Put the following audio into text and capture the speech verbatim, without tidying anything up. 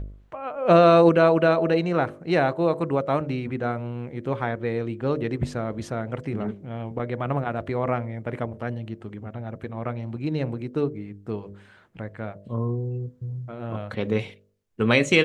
Uh, udah udah udah inilah. Iya, aku aku dua tahun di bidang itu H R D legal, jadi bisa bisa ngerti lah hmm. uh, bagaimana menghadapi orang yang tadi kamu tanya gitu, gimana ngadepin orang yang begini yang begitu gitu mereka. Oh, uh, oke deh. Lumayan sih